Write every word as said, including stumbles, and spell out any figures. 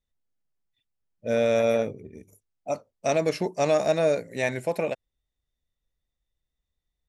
آه، انا بشوف انا انا يعني الفتره